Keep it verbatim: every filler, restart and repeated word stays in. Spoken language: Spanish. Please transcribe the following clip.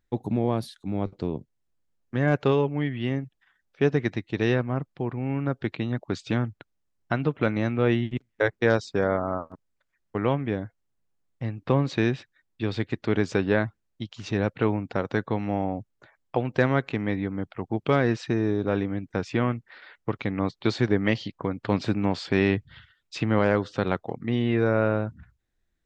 ¿O cómo vas? ¿Cómo va todo? Mira, todo muy bien. Fíjate que te quería llamar por una pequeña cuestión. Ando planeando ahí un viaje hacia Colombia. Entonces, yo sé que tú eres de allá y quisiera preguntarte como a un tema que medio me preocupa es eh, la alimentación, porque no, yo soy de México, entonces no sé si me vaya a gustar la comida,